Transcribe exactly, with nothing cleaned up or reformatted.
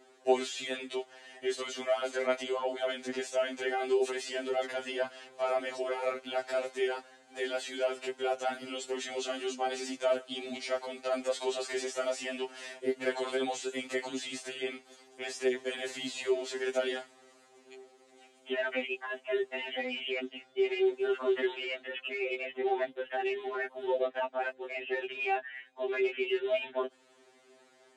por ciento. Esto es una alternativa obviamente que está entregando, ofreciendo la alcaldía para mejorar la cartera de la ciudad, que Plata en los próximos años va a necesitar, y mucha, con tantas cosas que se están haciendo. Eh, recordemos en qué consiste en este beneficio, secretaria. La verdad que el P S I siempre tiene los contribuyentes que en este momento están en mora con Bogotá para ponerse al día con beneficios muy importantes.